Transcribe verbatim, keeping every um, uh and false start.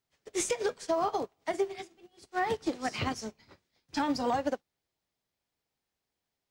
But the set looks so old, as if it hasn't been used for ages. No, it hasn't. Time's all over the